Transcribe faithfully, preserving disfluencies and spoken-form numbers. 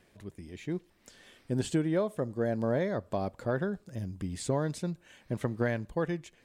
with the issue. In the studio from Grand Marais are Bob Carter and B. Sorensen, and from Grand Portage,